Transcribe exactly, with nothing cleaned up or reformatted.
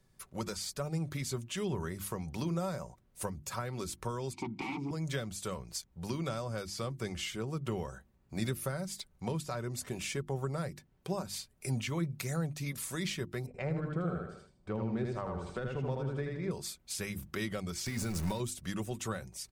with a stunning piece of jewelry from Blue Nile. From timeless pearls to dazzling gemstones, Blue Nile has something she'll adore. Need it fast? Most items can ship overnight. Plus, enjoy guaranteed free shipping and returns. Don't miss our special Mother's Day deals. Save big on the season's most beautiful trends.